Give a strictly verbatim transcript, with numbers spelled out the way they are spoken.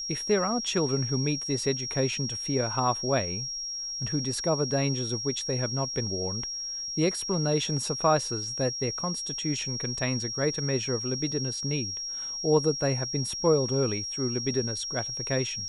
If there are children who meet this education to fear halfway, and who discover dangers of which they have not been warned, the explanation suffices that their constitution contains a greater measure of libidinous need, or that they have been spoiled early through libidinous gratification.